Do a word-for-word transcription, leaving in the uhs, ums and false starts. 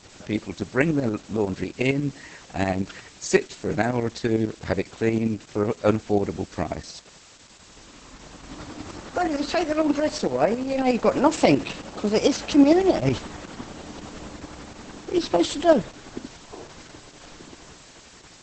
people to bring their laundry in and sit for an hour or two, have it cleaned for an affordable price. Well, if you take the laundress away, you know, you've got nothing, because it is community. What are you supposed to do?